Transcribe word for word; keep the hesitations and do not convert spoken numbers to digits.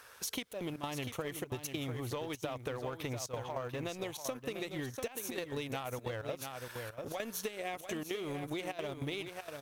Let's keep them in mind and pray for the team who's always out there working so hard. And then there's something that you're definitely not aware of. Wednesday afternoon, we had a major,